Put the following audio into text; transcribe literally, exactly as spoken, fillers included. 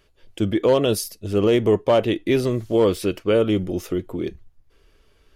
To be honest, the Labour Party isn't worth that valuable three quid.